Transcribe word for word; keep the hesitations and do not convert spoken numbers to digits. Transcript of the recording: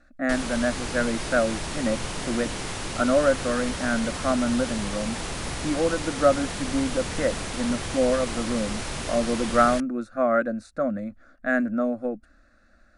and the necessary cells in it, to wit, an oratory and a common living room, he ordered the brothers to dig a pit in the floor of the room, although the ground was hard and stony, and no hope